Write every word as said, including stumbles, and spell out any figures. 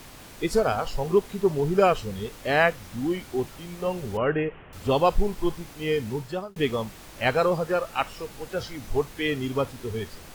এছাড়া সংরক্ষিত মহিলা আসনে এক, দুই ও তিন নং ওয়ার্ডে জবা ফুল প্রতীক নিয়ে নুরজাহান বেগম এগারো হাজার আটশো পঁচাশি ভোট পেয়ে নির্বাচিত হয়েছে।